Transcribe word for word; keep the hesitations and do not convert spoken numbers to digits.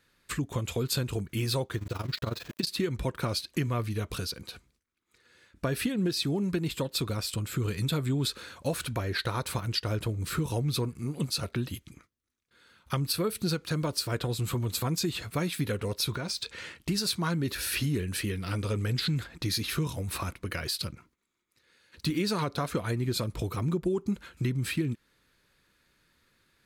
Flugkontrollzentrum E S O C in Darmstadt ist hier im Podcast immer wieder präsent. Bei vielen Missionen bin ich dort zu Gast und führe Interviews, oft bei Startveranstaltungen für Raumsonden und Satelliten. Am zwölften September zweitausendfünfundzwanzig war ich wieder dort zu Gast, dieses Mal mit vielen, vielen anderen Menschen, die sich für Raumfahrt begeistern. Die E S A hat dafür einiges an Programm geboten, neben vielen